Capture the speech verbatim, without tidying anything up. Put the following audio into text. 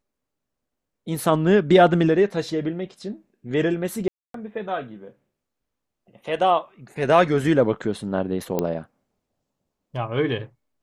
İnsanlığı bir adım ileriye taşıyabilmek için verilmesi gereken bir feda gibi. Feda feda gözüyle bakıyorsun neredeyse olaya. Ya öyle.